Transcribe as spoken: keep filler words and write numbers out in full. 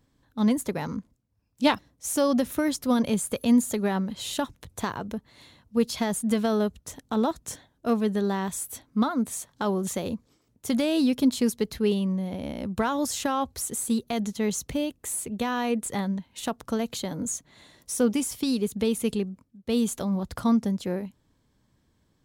on Instagram. Yeah. So the first one is the Instagram shop tab, which has developed a lot over the last months, I will say. Today you can choose between uh, browse shops, see editors' picks, guides and shop collections. So this feed is basically based on what content you're